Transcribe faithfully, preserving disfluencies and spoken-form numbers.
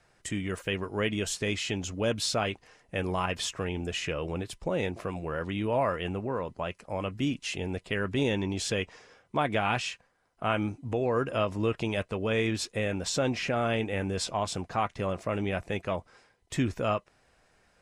to your favorite radio station's website and live stream the show when it's playing from wherever you are in the world, like on a beach in the Caribbean, and you say, my gosh, I'm bored of looking at the waves and the sunshine and this awesome cocktail in front of me. I think I'll tooth up